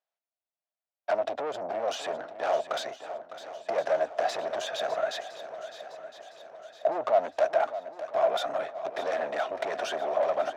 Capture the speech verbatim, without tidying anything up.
Hän otti toisen briossin ja haukkasi, tietäen, että selitys seuraisi. Kuulkaa nyt tätä, Paula sanoi, otti lehden ja luki etusivulla olevan